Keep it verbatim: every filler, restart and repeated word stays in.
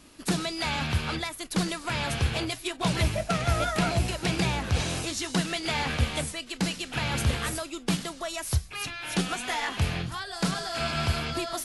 To me now, I'm lasting twenty rounds, and if you want me, come on get me now. Is you with me now? That biggie biggie bounce. I know you dig the way I switch my style.